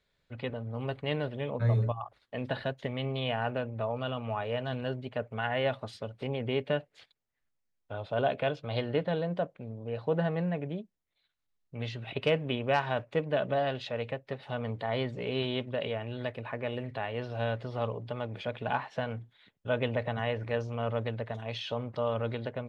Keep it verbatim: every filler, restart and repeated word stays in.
كده ان هما اتنين نازلين قدام ايوه. بعض، انت خدت مني عدد عملاء معينة، الناس دي كانت معايا، خسرتني داتا. ف- فلا كارثة. ما هي الداتا اللي انت بياخدها منك دي مش بحكاية بيبيعها، بتبدأ بقى الشركات تفهم انت عايز ايه، يبدأ يعمل لك الحاجة اللي انت عايزها تظهر قدامك بشكل احسن. الراجل ده كان عايز جزمة، الراجل ده كان عايز شنطة، الراجل ده كان